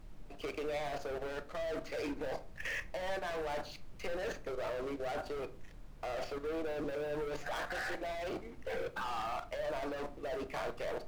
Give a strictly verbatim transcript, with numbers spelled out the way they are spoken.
kicking ass over a card table, and I watched tennis because I was watching uh, Serena and Naomi Osaka tonight, uh, and I love bloody cocktails.